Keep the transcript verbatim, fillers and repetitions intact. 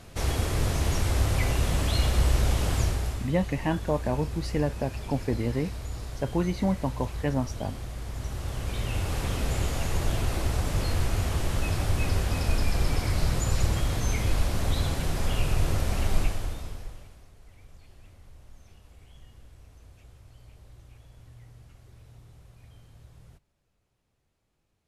Bien que Hancock a repoussé l'attaque confédérée, sa position est encore très instable.